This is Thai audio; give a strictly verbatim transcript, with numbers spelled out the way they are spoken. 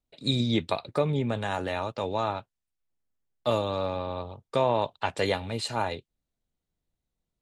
อียิปต์อะก็มีมานานแล้วแต่ว่าเออก็อาจจะยังไม่ใช่